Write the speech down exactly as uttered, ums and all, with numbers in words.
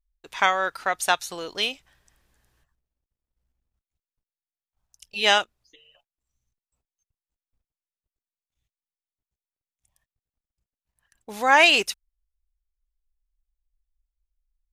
Power corrupts absolutely. Yep. Right.